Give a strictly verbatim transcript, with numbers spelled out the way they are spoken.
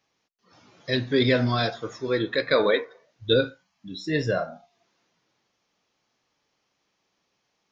Elle peut également être fourrée de cacahuètes, d'œufs, de sésame.